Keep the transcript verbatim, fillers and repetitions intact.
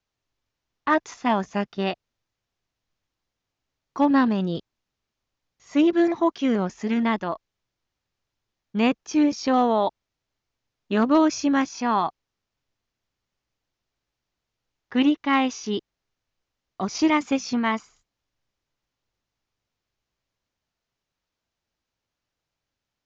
暑さを避け、こまめに水分補給をするなど、熱中症を予防しましょう。繰り返しお知らせします。